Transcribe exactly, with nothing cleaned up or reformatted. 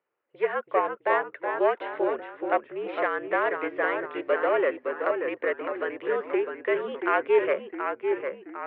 यह compact watch phone अपनी शानदार डिजाइन की बदौलत अपने प्रतिद्वंदियों से कहीं आगे है आगे है